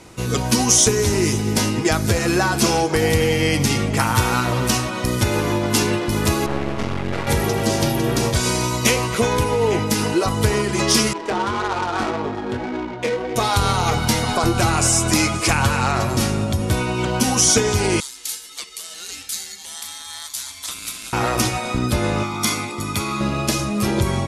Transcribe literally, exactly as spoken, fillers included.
Tu sei mia bella domenica e con la felicità e fa fantastica. Tu sei